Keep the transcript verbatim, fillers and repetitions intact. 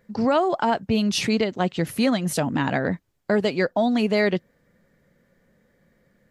grow up being treated like your feelings don't matter, or that you're only there to